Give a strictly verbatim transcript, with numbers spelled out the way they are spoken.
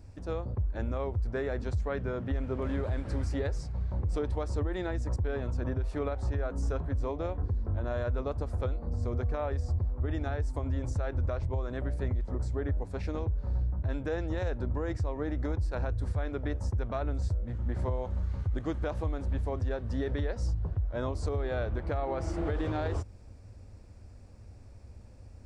And now today I just tried the B M W M two C S, so it was a really nice experience. I did a few laps here at Circuit Zolder and I had a lot of fun. So the car is really nice from the inside, the dashboard and everything. It looks really professional. And then yeah, the brakes are really good. I had to find a bit the balance before the good performance before the, the A B S, and also yeah, the car was really nice.